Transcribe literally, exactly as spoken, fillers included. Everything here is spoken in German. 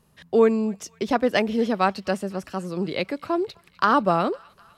Und ich habe jetzt eigentlich nicht erwartet, dass jetzt was Krasses um die Ecke kommt. Aber